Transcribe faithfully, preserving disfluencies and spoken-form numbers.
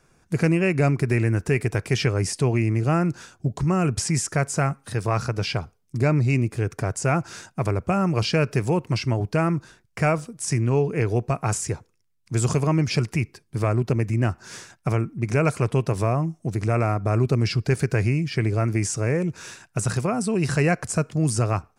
וכנראה גם כדי לנתק את הקשר ההיסטורי עם איראן, הוקמה על בסיס קצה חברה חדשה. גם היא נקראת קצה, אבל הפעם ראשי התיבות משמעותם קו צינור אירופה-אסיה. וזו חברה ממשלתית בבעלות המדינה. אבל בגלל החלטות עבר, ובגלל הבעלות המשותפת ההיא של איראן וישראל, אז החברה הזו היא חיה קצת מוזרה.